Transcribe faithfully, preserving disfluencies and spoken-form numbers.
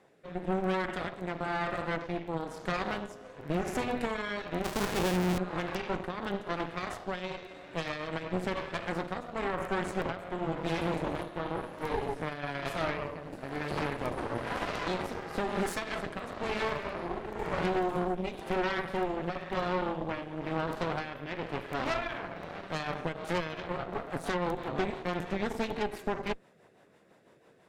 We were talking about other people's comments. Do you think, uh, do you think when, when people comment on a cosplay, uh, like you said, as a cosplayer, of course, you have to be able to let go with, uh, sorry, I didn't hear you. So you said as a cosplayer, you need to learn to let go when you also have negative comments. Uh, but, uh, so, do you, do you think it's for people